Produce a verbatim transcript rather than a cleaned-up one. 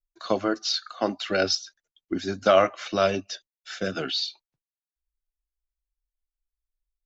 coverts contrast with the dark flight feathers.